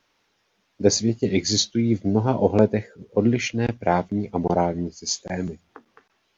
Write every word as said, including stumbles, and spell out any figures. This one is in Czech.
Ve světě existují v mnoha ohledech odlišné právní a morální systémy.